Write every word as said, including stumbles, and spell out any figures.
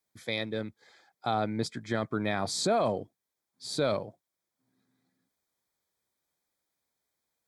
fandom, uh, Mister Jumper now. So, so